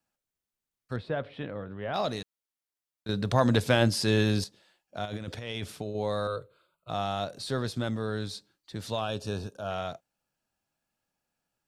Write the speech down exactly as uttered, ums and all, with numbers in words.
perception or the reality is the Department of Defense is uh, going to pay for uh, service members to fly to uh,